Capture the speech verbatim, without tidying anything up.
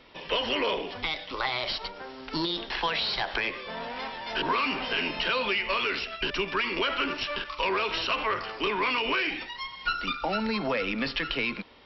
Buffalo! At last. Meat for supper. Run and tell the others to bring weapons, or else supper will run away. The only way Mister Cave